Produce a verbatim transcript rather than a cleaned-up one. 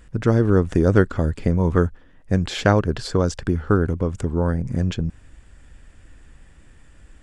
The driver of the other car came over and shouted so as to be heard above the roaring engine.